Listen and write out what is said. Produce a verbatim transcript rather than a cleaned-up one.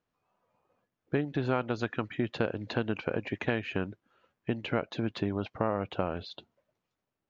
Being designed as a computer intended for education, interactivity was prioritized.